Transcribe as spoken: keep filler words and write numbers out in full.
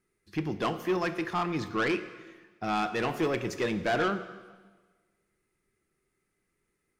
People don't feel like the economy is great. Uh, they don't feel like it's getting better.